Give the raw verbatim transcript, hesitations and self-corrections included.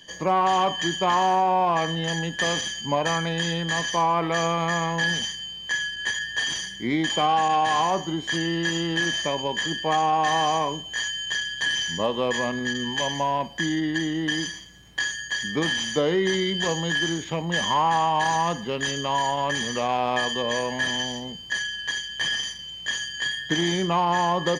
त्रापिता नियमित स्मरणेन काल एतादृशी तव कृपा भगवन् ममापि दुर्दैवमीदृशमिहा जनिनानुरागम् त्रीनाद